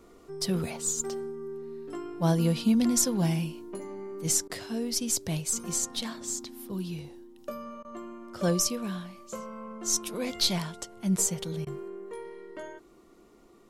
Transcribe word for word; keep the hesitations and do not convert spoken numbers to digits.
to rest. While your human is away, this cozy space is just for you. Close your eyes, stretch out and settle in.